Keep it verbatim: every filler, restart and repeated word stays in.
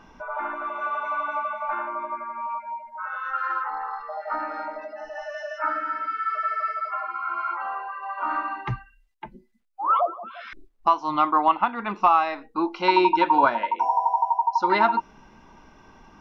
Puzzle number one hundred five, Bouquet Giveaway. So we have a